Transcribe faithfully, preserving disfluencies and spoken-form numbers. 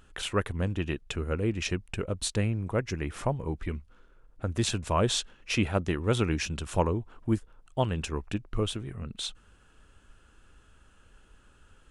recommended it to her ladyship to abstain gradually from opium, and this advice she had the resolution to follow with uninterrupted perseverance.